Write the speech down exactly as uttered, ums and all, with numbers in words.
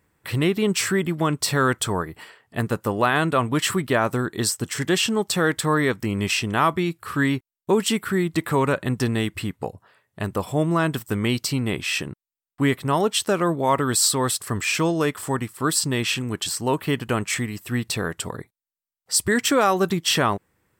Canadian Treaty one territory, and that the land on which we gather is the traditional territory of the Anishinaabe, Cree, Oji-Cree, Dakota, and Dene people, and the homeland of the Métis Nation. We acknowledge that our water is sourced from Shoal Lake forty First Nation, which is located on Treaty three territory. Spirituality Challenge.